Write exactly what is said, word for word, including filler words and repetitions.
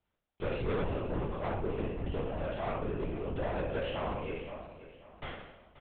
Das Hirn und Rad befinden sich auf einer Tafel liegend unterhalb der Schamlippe.